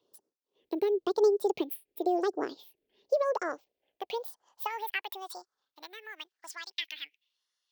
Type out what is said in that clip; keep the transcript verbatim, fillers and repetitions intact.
and then beckoning to the prince to do likewise. He rode off. The prince saw his opportunity, and in that moment was riding after him.